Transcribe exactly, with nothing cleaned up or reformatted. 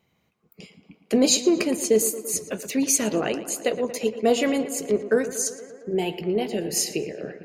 The mission consists of three satellites that will take measurements in Earth's magnetosphere.